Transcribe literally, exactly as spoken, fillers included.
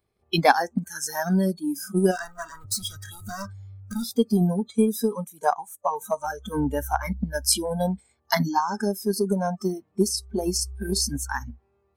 In der alten Kaserne, die früher einmal eine Psychiatrie war, richtet die Nothilfe- und Wiederaufbauverwaltung der Vereinten Nationen ein Lager für sogenannte Displaced Persons ein.